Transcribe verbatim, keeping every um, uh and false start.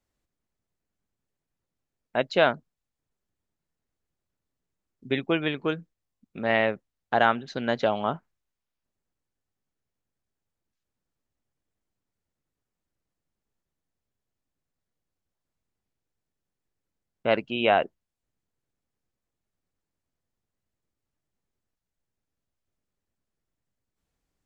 अच्छा। बिल्कुल बिल्कुल, मैं आराम से सुनना चाहूंगा। घर की याद।